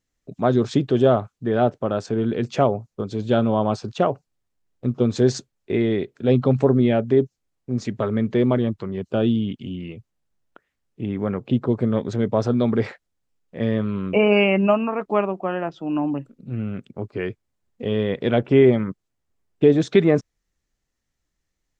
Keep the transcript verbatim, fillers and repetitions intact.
mayorcito ya de edad para hacer el, el Chavo, entonces ya no va más el Chavo. Entonces, eh, la inconformidad de principalmente de María Antonieta y, y, y, bueno, Kiko, que no se me pasa el nombre. em, Eh, no, no recuerdo cuál era su nombre. mm, ok, eh, era que, que ellos querían